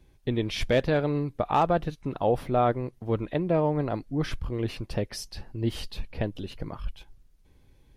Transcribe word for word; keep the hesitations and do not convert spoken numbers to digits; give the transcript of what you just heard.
In den späteren, bearbeiteten Auflagen wurden Änderungen am ursprünglichen Text nicht kenntlich gemacht.